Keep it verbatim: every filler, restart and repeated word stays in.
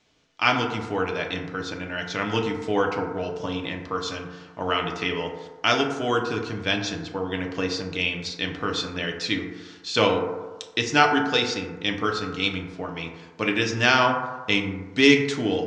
I'm looking forward to that in-person interaction. I'm looking forward to role-playing in person around a table. I look forward to the conventions where we're going to play some games in person there too. So it's not replacing in-person gaming for me, but it is now a big tool